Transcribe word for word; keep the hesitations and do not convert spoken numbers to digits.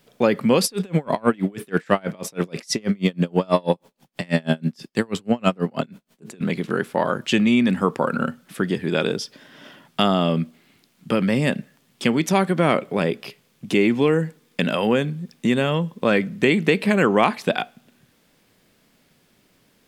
like most of them were already with their tribe outside of like Sammy and Noelle, and there was one other one that didn't make it very far. Janine and her partner, forget who that is. Um, but man, can we talk about like Gabler and Owen? You know, like they they kind of rocked that.